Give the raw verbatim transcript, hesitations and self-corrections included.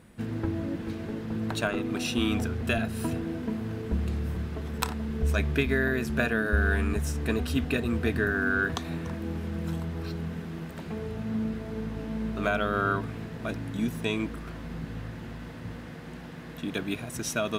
Giant machines of death. It's like bigger is better, and it's gonna keep getting bigger. No matter what you think G W has to sell, those